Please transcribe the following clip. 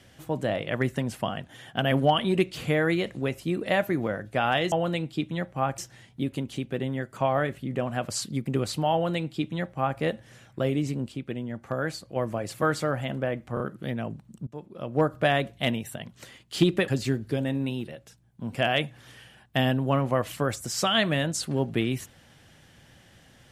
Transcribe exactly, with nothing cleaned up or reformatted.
day. Everything's fine. And I want you to carry it with you everywhere. Guys, small one they can keep in your pockets. You can keep it in your car. If you don't have a, you can do a small one they can keep in your pocket. Ladies, you can keep it in your purse or vice versa, or handbag, per, you know, a work bag, anything. Keep it because you're going to need it. Okay. And one of our first assignments will be